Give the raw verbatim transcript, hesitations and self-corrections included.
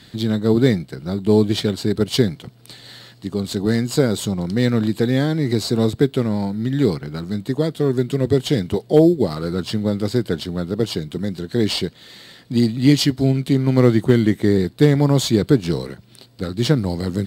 Pagina gaudente dal dodici al sei per cento. Di conseguenza sono meno gli italiani che se lo aspettano migliore, dal ventiquattro al ventuno per cento, o uguale dal cinquantasette al cinquanta per cento, mentre cresce di dieci punti il numero di quelli che temono sia peggiore, dal diciannove al ventuno per cento.